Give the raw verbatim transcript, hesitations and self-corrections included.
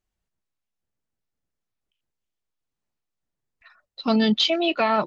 저는 취미가